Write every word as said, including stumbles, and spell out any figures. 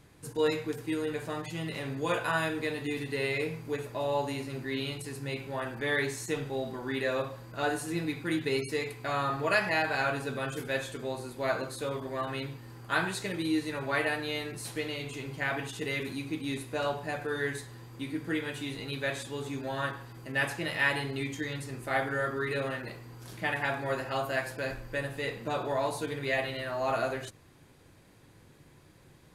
This is Blake with Fueling to Function, and what I'm going to do today with all these ingredients is make one very simple burrito. Uh, this is going to be pretty basic. Um, what I have out is a bunch of vegetables, is why it looks so overwhelming. I'm just going to be using a white onion, spinach, and cabbage today, but you could use bell peppers. You could pretty much use any vegetables you want, and that's going to add in nutrients and fiber to our burrito and kind of have more of the health aspect benefit, but we're also going to be adding in a lot of other stuff.